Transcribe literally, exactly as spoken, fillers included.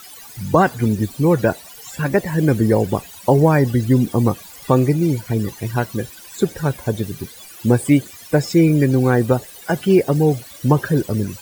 ꯕꯥꯊꯔꯨꯝꯒꯤ ꯐ꯭ꯂꯣꯔꯗ ꯁꯥꯒꯠꯍꯟꯅꯕ ꯌꯥꯎꯕ ꯑꯋꯥꯏꯕ ꯌꯨꯝ ꯑꯃ ꯐꯪꯒꯅꯤ ꯍꯥꯏꯅ ꯑꯩꯍꯥꯛꯅ ꯁꯨꯛꯊꯥ ꯊꯥꯖꯔꯨꯗꯦ꯫ ꯃꯁꯤ ꯇꯁꯦꯡꯅ ꯅꯨꯡꯉꯥꯏꯕ ꯑꯀꯦ ꯑꯃꯧ ꯃꯈꯜ ꯑꯃꯅꯤ꯫